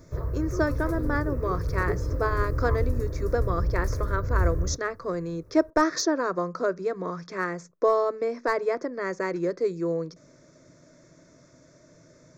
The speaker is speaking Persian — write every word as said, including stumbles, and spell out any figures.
اینستاگرام من و ماهکست و کانال یوتیوب ماهکست رو هم فراموش نکنید که بخش روانکاوی ماهکست با محوریت نظریات یونگ